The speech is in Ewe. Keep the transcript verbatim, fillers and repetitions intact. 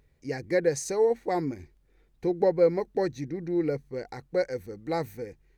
yeage ɖe sewɔƒea me togbɔ be mekpɔ dziɖuɖu le ƒe akpe eve blaeve